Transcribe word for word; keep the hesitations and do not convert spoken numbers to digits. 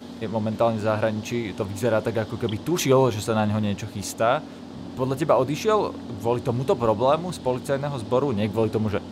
je momentálne v zahraničí, to vyzerá tak, ako keby tušil, že sa na neho niečo chystá. Podľa teba odišiel kvôli tomuto problému z policajného zboru, nie kvôli tomu, že